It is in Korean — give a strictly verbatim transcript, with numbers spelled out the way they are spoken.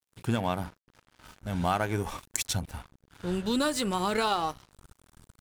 그냥 와라. 내가 말하기도 귀찮다. 흥분하지 마라.